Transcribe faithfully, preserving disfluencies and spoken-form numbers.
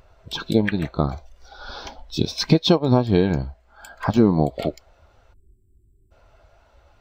찾기가 힘드니까 이제 스케치업은 사실 아주 뭐 고,